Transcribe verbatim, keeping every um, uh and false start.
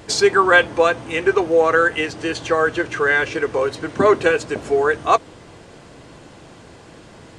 Cigarette butt into the water is discharge of trash, and a boat's been protested for it. Up